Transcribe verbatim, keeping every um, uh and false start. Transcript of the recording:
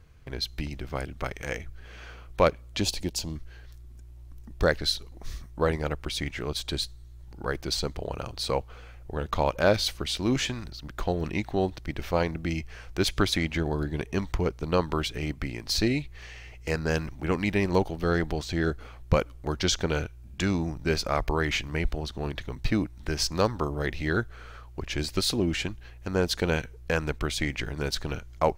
minus b divided by a. But just to get some practice writing out a procedure, let's just write this simple one out. So we're going to call it S for solution. It's going to be colon equal to be defined to be this procedure where we're going to input the numbers a, b, and c. And then we don't need any local variables here, but we're just going to do this operation. Maple is going to compute this number right here, which is the solution, and then it's going to end the procedure, and then it's going to out